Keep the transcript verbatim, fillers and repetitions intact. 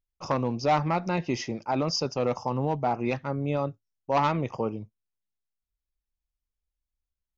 خانم زحمت نکشین، الان ستاره خانم و بقیه هم میان با هم میخوریم.